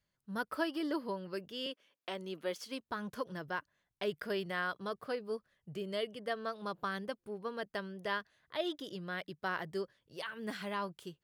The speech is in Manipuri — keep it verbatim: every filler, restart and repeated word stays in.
ꯃꯈꯣꯏꯒꯤ ꯂꯨꯍꯣꯡꯕꯒꯤ ꯑꯦꯟꯅꯤꯚꯔꯁꯔꯤ ꯄꯥꯡꯊꯣꯛꯅꯕ ꯑꯩꯈꯣꯏꯅ ꯃꯈꯣꯏꯕꯨ ꯗꯤꯅꯔꯒꯤꯗꯃꯛ ꯃꯄꯥꯟꯗ ꯄꯨꯕ ꯃꯇꯝꯗ ꯑꯩꯒꯤ ꯏꯃꯥ ꯏꯄꯥ ꯑꯗꯨ ꯌꯥꯝꯅ ꯍꯔꯥꯎꯈꯤ꯫